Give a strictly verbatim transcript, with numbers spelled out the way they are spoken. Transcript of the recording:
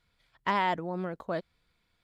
add one more question.